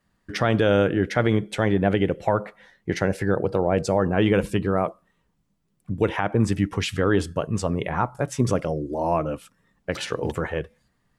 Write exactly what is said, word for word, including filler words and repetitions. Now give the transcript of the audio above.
You're trying to, you're trying, trying to navigate a park. You're trying to figure out what the rides are. Now you got to figure out what happens if you push various buttons on the app. That seems like a lot of extra overhead.